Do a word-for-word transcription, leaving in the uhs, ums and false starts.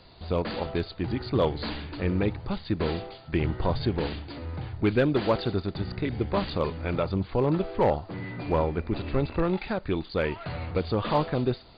of these physics laws and make possible the impossible. With them, the water doesn't escape the bottle and doesn't fall on the floor. Well, they put a transparent cap, you'll say, but so how can this